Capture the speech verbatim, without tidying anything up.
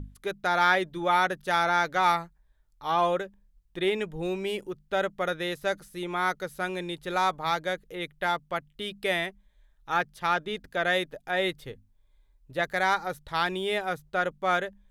तराइ दुआर चारागाह आओर तृणभूमि उत्तर प्रदेशक सीमाक सङ्ग निचला भागक एकटा पट्टीकेँ आच्छादित करैत अछि, जकरा स्थानीय स्तर पर